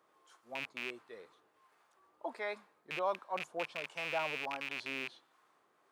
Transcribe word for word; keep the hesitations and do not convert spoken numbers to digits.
twenty-eight days. Okay, your dog unfortunately came down with Lyme disease.